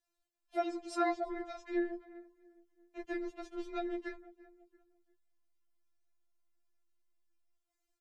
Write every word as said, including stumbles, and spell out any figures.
¿Cuáles son las preguntas que, que te gustas personalmente?